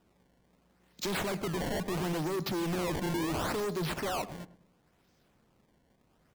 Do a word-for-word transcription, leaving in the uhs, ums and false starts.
Just like the disciples on the road to Emmaus when they were so distraught